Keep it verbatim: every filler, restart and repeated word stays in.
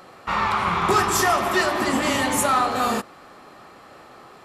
Put your filthy hands all over.